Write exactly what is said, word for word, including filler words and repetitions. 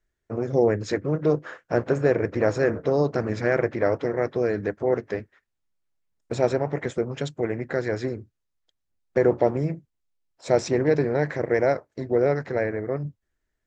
muy joven. Segundo, antes de retirarse del todo, también se había retirado todo el rato del deporte. O sea, hacemos porque estuvo en muchas polémicas y así. Pero para mí, o sea, si él hubiera tenido una carrera igual a la que la de LeBron,